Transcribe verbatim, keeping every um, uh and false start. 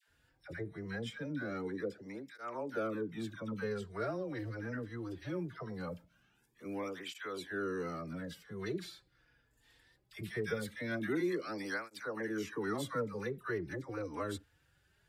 I think we mentioned uh, we got to meet Donald down at Music on the Bay as well. We have an interview with him coming up in one of these shows here uh, in the next few weeks. D K Desking on duty on the Island Style Radio Show. We also have the late, great Nicolette Larson